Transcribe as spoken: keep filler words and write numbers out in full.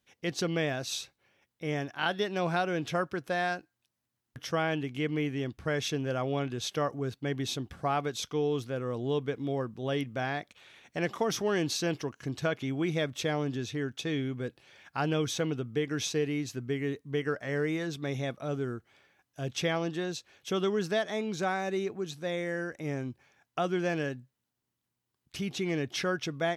it's a mess. And I didn't know how to interpret that, trying to give me the impression that I wanted to start with maybe some private schools that are a little bit more laid back. And of course, we're in central Kentucky. We have challenges here too, but I know some of the bigger cities, the bigger, bigger areas may have other uh, challenges. So there was that anxiety. It was there. And other than a teaching in a church, a back